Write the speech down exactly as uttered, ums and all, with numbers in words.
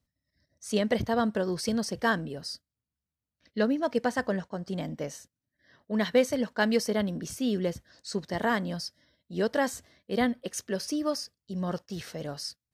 Siempre estaban produciéndose cambios. Lo mismo que pasa con los continentes. Unas veces los cambios eran invisibles, subterráneos, y otras eran explosivos y mortíferos.